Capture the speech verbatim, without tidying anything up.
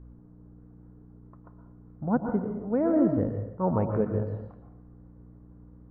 What did, where is it? Oh my goodness.